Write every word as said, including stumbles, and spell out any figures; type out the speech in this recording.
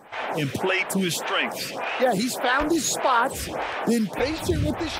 and play to his strengths. Yeah, he's found his spots, been patient with his